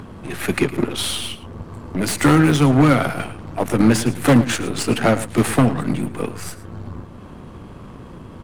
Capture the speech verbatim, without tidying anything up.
forgiveness. Mistrone is aware of the misadventures that have befallen you both.